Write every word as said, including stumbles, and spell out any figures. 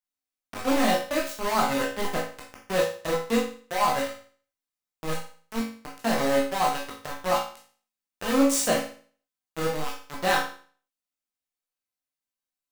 When I fix water into with a good water with federal water that rock, it would sit, it would knock me down.